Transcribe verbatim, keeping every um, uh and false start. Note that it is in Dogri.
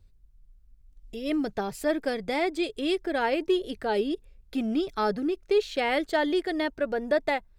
एह् मतासर करदा ऐ जे एह् कराए दी इकाई किन्नी आधुनिक ते शैल चाल्ली कन्नै प्रबंधत ऐ!